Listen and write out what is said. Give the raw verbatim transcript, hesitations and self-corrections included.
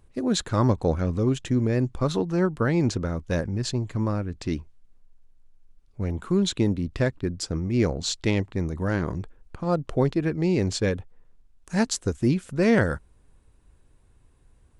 It was comical how those two men puzzled their brains about that missing commodity. When Coonskin detected some meal stamped in the ground, Pod pointed at me and said, "That's the thief there."